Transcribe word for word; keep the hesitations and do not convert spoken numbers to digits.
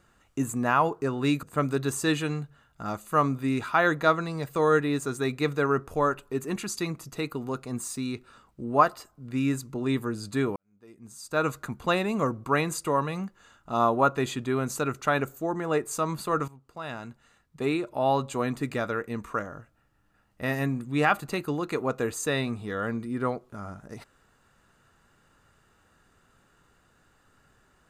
is now illegal. From the decision uh, from the higher governing authorities as they give their report, it's interesting to take a look and see what these believers do. They, instead of complaining or brainstorming uh, what they should do, instead of trying to formulate some sort of a plan, they all join together in prayer. And we have to take a look at what they're saying here. And you don't... Uh,